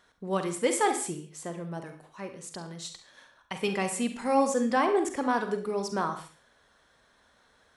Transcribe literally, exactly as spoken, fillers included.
"What is this I see?" said her mother, quite astonished. "I think I see pearls and diamonds come out of the girl's mouth."